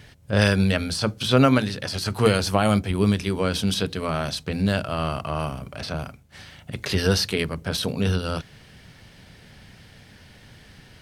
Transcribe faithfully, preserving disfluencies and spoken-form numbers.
Øhm, jamen, så, så, når man, altså, så, kunne jeg, så var jeg jo en periode i mit liv, hvor jeg synes, at det var spændende og, og altså, at klæder skaber personligheder.